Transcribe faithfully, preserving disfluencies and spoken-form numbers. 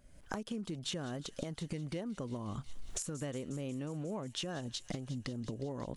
I came to judge and to condemn the law, so that it may no more judge and condemn the world.